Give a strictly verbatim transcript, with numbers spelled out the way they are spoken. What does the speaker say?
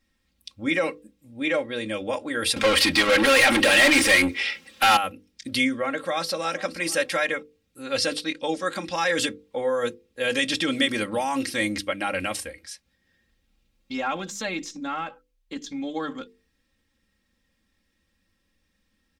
we don't we don't really know what we were supposed to do and really haven't done anything. Um, do you run across a lot of companies that try to essentially over comply, or is it, or are they just doing maybe the wrong things but not enough things? Yeah, I would say it's not. It's more of a